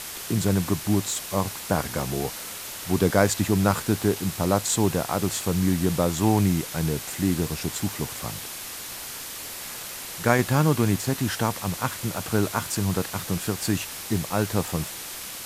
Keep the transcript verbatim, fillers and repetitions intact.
in seinem Geburtsort Bergamo, wo der geistig Umnachtete im Palazzo der Adelsfamilie Basoni eine pflegerische Zuflucht fand. Gaetano Donizetti starb am achten April achtzehnhundertachtundvierzig im Alter von